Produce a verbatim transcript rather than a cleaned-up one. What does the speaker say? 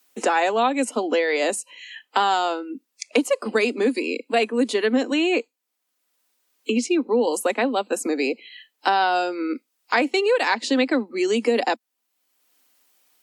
dialogue is hilarious. Um, it's a great movie. Like, legitimately, E T rules. Like, I love this movie. Um, I think it would actually make a really good episode